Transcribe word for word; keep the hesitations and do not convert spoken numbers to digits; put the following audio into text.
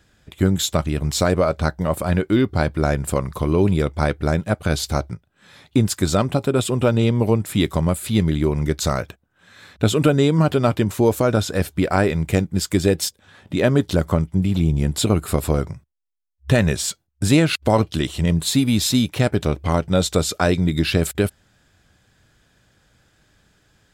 jüngst nach ihren Cyberattacken auf eine Ölpipeline von Colonial Pipeline erpresst hatten. Insgesamt hatte das Unternehmen rund vier Komma vier Millionen gezahlt. Das Unternehmen hatte nach dem Vorfall das F B I in Kenntnis gesetzt, die Ermittler konnten die Linien zurückverfolgen. Tennis. Sehr sportlich nimmt C V C Capital Partners das eigene Geschäft der